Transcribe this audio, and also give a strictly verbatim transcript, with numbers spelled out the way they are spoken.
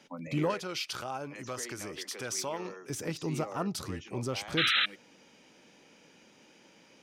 Die Leute strahlen übers Gesicht. Der Song ist echt unser Antrieb, unser Sprit.